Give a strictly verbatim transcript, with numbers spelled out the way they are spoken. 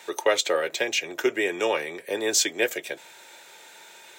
request our attention could be annoying and insignificant.